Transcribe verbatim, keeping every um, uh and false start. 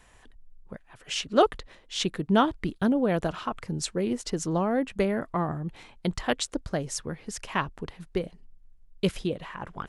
Wherever she looked, she could not be unaware that Hopkins raised his large bare arm and touched the place where his cap would have been, if he had had one.